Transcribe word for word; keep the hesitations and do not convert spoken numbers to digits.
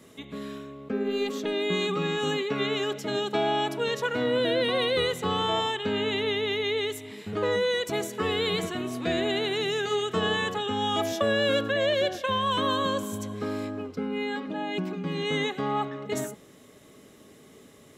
She will yield to that which reason is. It is reason's will that love should be just. Dear, make me happy.